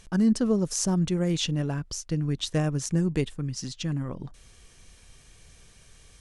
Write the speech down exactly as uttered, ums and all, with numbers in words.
An interval of some duration elapsed in which there was no bid for Missus General.